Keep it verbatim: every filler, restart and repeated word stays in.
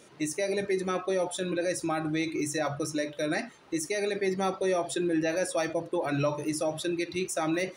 इसके अगले पेज में आपको ये ऑप्शन मिलेगा स्मार्ट वेक, इसे आपको सिलेक्ट करना है। इसके अगले पेज में आपको ये ऑप्शन मिल जाएगा स्वाइप अप टू अनलॉक। इस ऑप्शन के ठीक सामने